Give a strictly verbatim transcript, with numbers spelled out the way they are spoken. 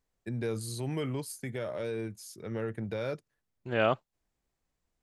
in der Summe lustiger als American Dad. Ja.